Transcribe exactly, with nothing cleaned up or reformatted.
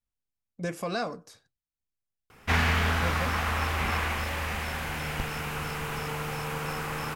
De Fallout. Ok.